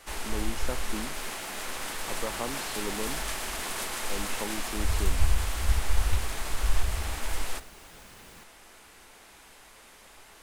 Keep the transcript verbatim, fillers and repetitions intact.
Melissa Kwee, Abraham Solomon, and Chong Tze Chien.